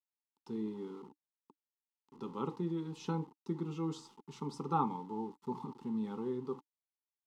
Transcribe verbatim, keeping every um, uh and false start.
Tai dabar tai šiandien tai grįžau iš, iš Amsterdamo, buvau filmo premjerai